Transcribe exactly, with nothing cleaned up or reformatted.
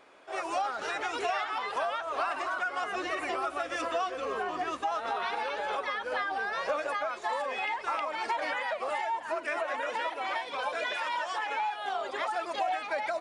Você viu os outros? A gente vai passar o dia, você viu os outros? Não viu os outros? Eu respeito. Você não pode respeitar.